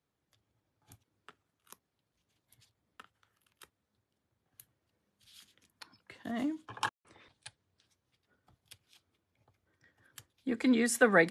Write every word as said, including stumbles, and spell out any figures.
Okay. You can use the regular